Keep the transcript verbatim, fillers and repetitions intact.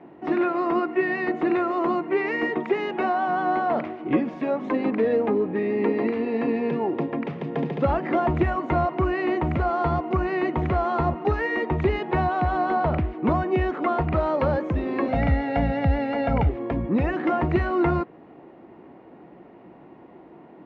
Любить, любить тебя, и все в себе убил. Так хотел забыть, забыть, забыть тебя, но не хватало сил. Не хотел любить.